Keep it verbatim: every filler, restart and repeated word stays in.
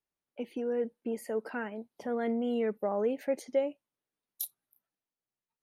If you would be so kind to lend me your brolly for today?